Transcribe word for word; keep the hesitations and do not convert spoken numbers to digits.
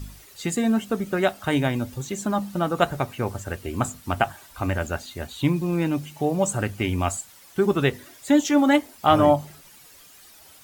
市勢の人々や海外の都市スナップなどが高く評価されています。また、カメラ雑誌や新聞への寄稿もされています。ということで、先週もね、あの、はい、